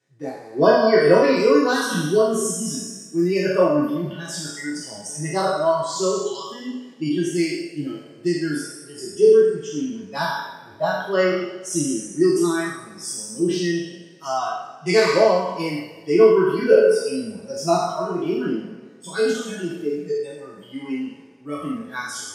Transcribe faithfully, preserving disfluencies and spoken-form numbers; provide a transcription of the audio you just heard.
that one year, it only, it only lasted one season when the N F L reviewed pass interference calls, and they got it wrong so often because they, you know, they, there's there's a difference between with that with that play, seeing it in real time, in slow motion. Uh, they got it wrong, and they don't review those anymore. That's not part of the game anymore. So I just don't have any faith that them reviewing roughing the passer